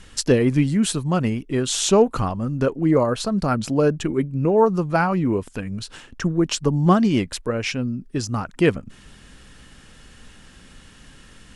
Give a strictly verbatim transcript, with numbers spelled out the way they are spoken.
Today, the use of money is so common that we are sometimes led to ignore the value of things to which the money expression is not given.